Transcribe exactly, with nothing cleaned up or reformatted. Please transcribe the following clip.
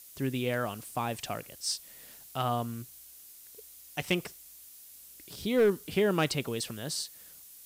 through the air on five targets. Um, I think here here are my takeaways from this.